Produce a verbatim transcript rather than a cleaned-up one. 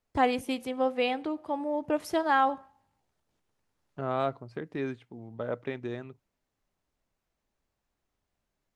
Tá ali se desenvolvendo como profissional. Ah, com certeza, tipo, vai aprendendo.